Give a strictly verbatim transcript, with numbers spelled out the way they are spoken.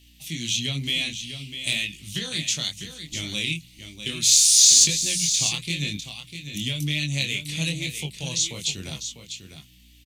He was a young man, young man and very attractive young lady. They were sitting there talking, and the young man had a cut-ahead football sweatshirt on.